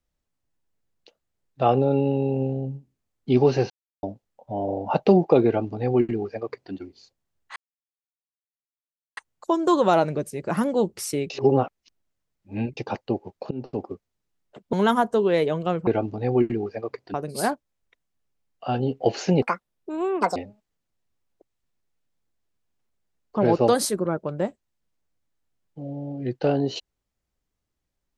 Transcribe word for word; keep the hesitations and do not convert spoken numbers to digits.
나는 이곳에서 어, 핫도그 가게를 한번 해보려고 생각했던 적이 있어. 콘도그 말하는 거지. 그 한국식 시공한 음, 핫도그, 콘도그를 명랑 핫도그에 영감을 받- 한번 해보려고 생각했던 받은 거야? 아니 없으니까. 음, 맞아. 그럼 그래서 어떤 식으로 할 건데? 어, 일단